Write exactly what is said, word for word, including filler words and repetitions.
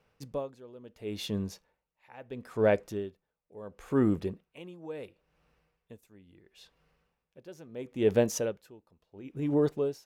these bugs or limitations have been corrected or improved in any way in three years. That doesn't make the event setup tool completely worthless.